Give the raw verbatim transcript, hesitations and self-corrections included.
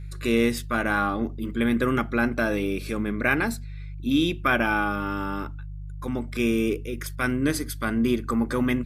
que es para implementar una planta de geomembranas y para como que expandir, no es expandir, como que aumentar